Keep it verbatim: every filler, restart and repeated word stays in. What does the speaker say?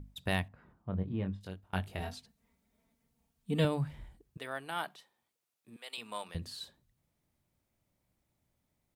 back on the E M Stud podcast. You know, there are not many moments